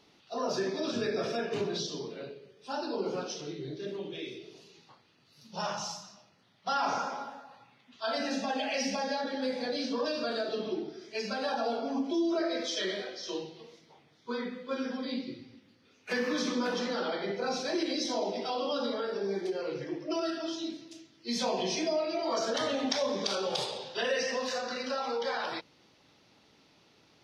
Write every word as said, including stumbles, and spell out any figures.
Allora, se quando si mette a fare il professore, fate come faccio io, interrompete. Basta, basta. Avete sbagliato, è sbagliato il meccanismo, non è sbagliato tu, è sbagliata la cultura che c'era sotto que quelle politiche. Per cui si immaginava che trasferire i soldi automaticamente determinava il sviluppo. Non è così. I soldi ci vogliono, ma se non incontrano le responsabilità locali